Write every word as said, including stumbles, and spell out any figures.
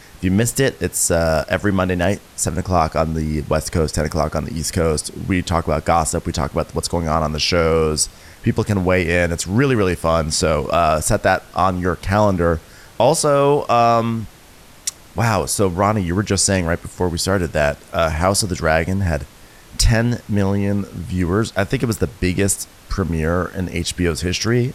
If you missed it, it's uh, every Monday night, seven o'clock on the West Coast, ten o'clock on the East Coast. We talk about gossip. We talk about what's going on on the shows. People can weigh in. It's really, really fun. So uh, set that on your calendar. Also, um, wow. So, Ronnie, you were just saying right before we started that uh, House of the Dragon had ten million viewers. I think it was the biggest premiere in H B O's history.